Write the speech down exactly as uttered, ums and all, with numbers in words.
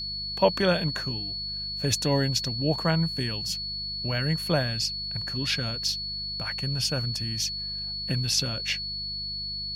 Popular and cool for historians to walk around in fields wearing flares and cool shirts back in the seventies in the search